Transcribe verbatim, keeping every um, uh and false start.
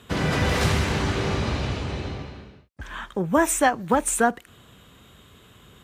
What's up? What's up?